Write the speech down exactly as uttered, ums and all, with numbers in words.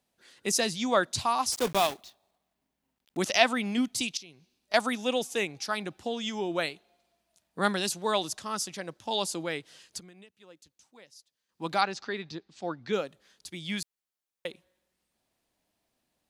It says, you are tossed about with every new teaching, every little thing trying to pull you away. Remember, this world is constantly trying to pull us away, to manipulate, to twist what God has created to, for good, to be used away.